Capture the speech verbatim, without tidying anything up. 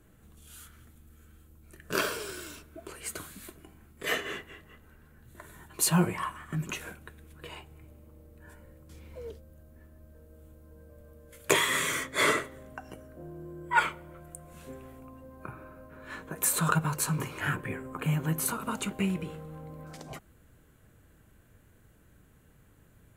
Please don't. I'm sorry, I, I'm a jerk, okay? Let's talk about something happier, okay? Let's talk about your baby.